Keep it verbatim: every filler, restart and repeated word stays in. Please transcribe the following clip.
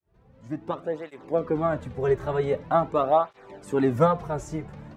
Je vais te partager les points communs et tu pourras les travailler un par un sur les vingt principes